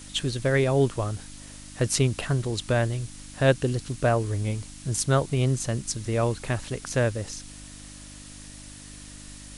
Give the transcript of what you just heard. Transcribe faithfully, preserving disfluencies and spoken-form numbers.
which was a very old one, had seen candles burning, heard the little bell ringing, and smelt the incense of the old Catholic service.